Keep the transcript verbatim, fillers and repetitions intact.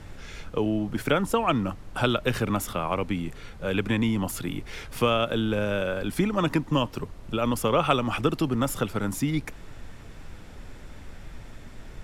وبفرنسا وعنا هلأ آخر نسخة عربية لبنانية مصرية. فالفيلم أنا كنت ناطره، لأنه صراحة لما حضرته بالنسخة الفرنسية